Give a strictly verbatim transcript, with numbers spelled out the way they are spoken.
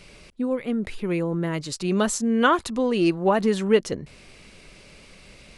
Your Imperial Majesty must not believe what is written.